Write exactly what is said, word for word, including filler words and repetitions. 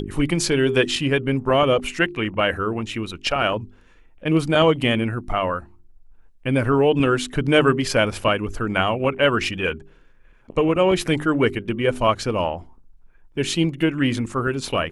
if we consider that she had been brought up strictly by her when she was a child and was now again in her power, and that her old nurse could never be satisfied with her now, whatever she did, but would always think her wicked to be a fox at all. There seemed good reason for her dislike.